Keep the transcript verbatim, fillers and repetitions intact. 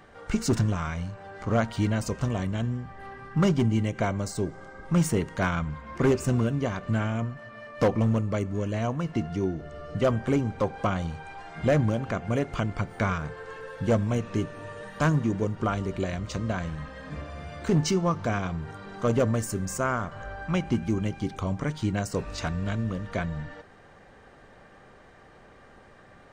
ภิกษุทั้งหลายพระขีณาสพทั้งหลายนั้นไม่ยินดีในการมาสุขไม่เสพกามเปรียบเสมือนหยาดน้ำตกลงบนใบบัวแล้วไม่ติดอยู่ย่อมกลิ้งตกไปและเหมือนกับเมล็ดพันธุ์ผักกาดย่อมไม่ติดตั้งอยู่บนปลายเหล็กแหลมชั้นใดขึ้นชื่อว่ากามก็ย่อมไม่ซึมซาบไม่ติดอยู่ในจิตของพระขีณาสพฉันนั้นเหมือนกัน